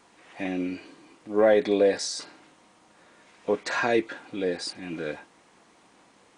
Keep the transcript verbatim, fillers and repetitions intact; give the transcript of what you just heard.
and write less or type less in the